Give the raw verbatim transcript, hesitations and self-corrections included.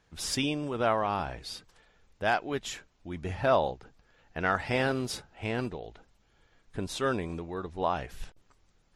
seen with our eyes, that which we beheld, and our hands handled, concerning the word of life.